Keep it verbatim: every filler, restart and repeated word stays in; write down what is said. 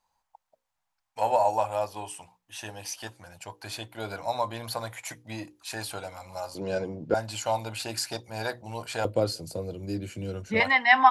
Baba Allah razı olsun. Bir şeyimi eksik etmedin. Çok teşekkür ederim ama benim sana küçük bir şey söylemem lazım. Yani bence şu anda bir şey eksik etmeyerek bunu şey yaparsın sanırım diye düşünüyorum şu an. Gene ne